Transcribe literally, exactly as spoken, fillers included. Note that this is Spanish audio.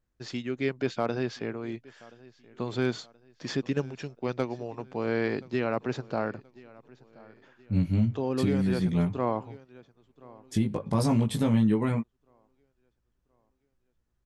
sencillo que empezar desde cero y entonces sí se tiene mucho en cuenta cómo uno puede llegar a presentar Ujú. todo lo que Sí, sí, vendría sí, siendo su claro. trabajo. Sí, pa- pasa mucho también. Yo, por ejemplo,